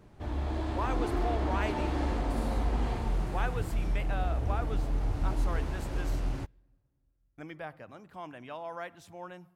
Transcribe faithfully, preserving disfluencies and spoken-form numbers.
Why was Paul writing this? Why was he, uh, why was, I'm sorry, this, this, let me back up. Let me calm down. Y'all all right this morning?